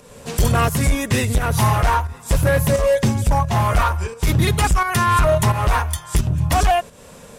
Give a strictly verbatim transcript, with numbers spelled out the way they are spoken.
Una see the yashara, say say say, ora. It did the ora, ora.